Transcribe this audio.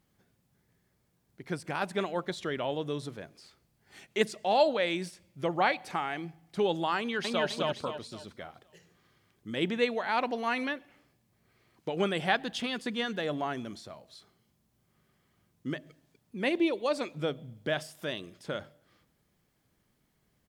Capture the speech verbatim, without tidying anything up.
Because God's going to orchestrate all of those events. It's always the right time to align yourself with the purposes of God. Maybe they were out of alignment, but when they had the chance again, they aligned themselves. Maybe it wasn't the best thing to